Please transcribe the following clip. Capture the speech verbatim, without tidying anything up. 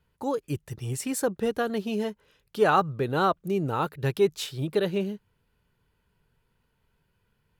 को इतनी सी सभ्यता नहीं है कि आप बिना अपनी नाक ढके छींक रहे हैं।